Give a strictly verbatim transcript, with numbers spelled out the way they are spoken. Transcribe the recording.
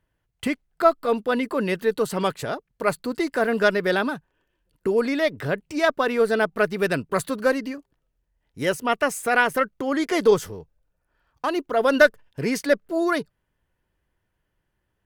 ठिक्क कम्पनीको नेतृत्वसमक्ष प्रस्तुतीकरण गर्ने बेलामा टोलीले घटिया परियोजना प्रतिवेदन प्रस्तुत गरिदियो। यसमा त सरासर टोलीकै दोष हो अनि प्रबन्धक रिसले पुरै